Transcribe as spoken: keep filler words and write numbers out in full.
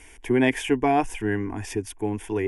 To an extra bathroom, I said scornfully.